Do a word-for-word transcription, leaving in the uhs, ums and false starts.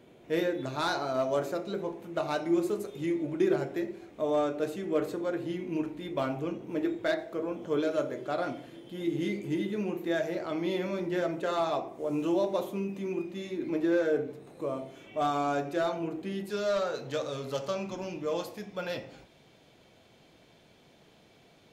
हे दहा वर्षातले फक्त दहा दिवसच ही उघडी राहते, तशी वर्षभर ही मूर्ती बांधून म्हणजे पॅक करून ठेवल्या जाते। कारण की ही ही जी मूर्ती आहे आम्ही म्हणजे आमच्या पंजोबापासून ती मूर्ती म्हणजे ज्या मूर्तीचं ज जतन करून व्यवस्थितपणे